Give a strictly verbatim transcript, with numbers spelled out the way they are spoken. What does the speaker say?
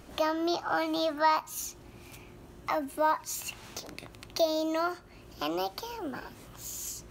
Kami universe of volcano and a camera.